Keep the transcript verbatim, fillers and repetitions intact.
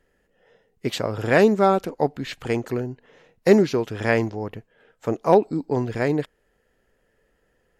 Ik zal rein water op u sprenkelen, en u zult rein worden van al uw onreinigheid.